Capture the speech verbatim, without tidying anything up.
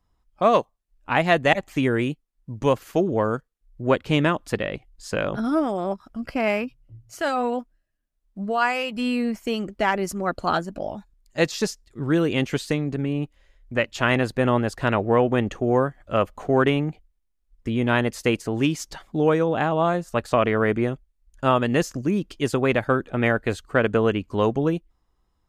Oh, I had that theory before what came out today. So. Oh, okay. So why do you think that is more plausible? It's just really interesting to me that China's been on this kind of whirlwind tour of courting the United States' least loyal allies, like Saudi Arabia. Um, and this leak is a way to hurt America's credibility globally.